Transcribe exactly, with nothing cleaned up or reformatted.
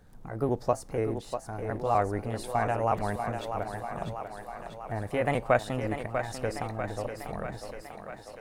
our Google Plus page, uh, our blog, where you can just find out a lot more information about our company. And if you have any questions, you can ask us on our results forums.